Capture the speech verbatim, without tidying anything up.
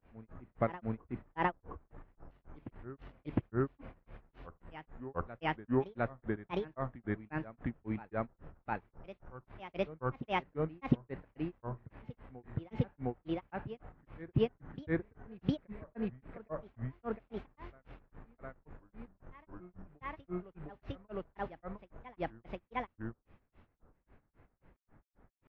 municipal, municipal,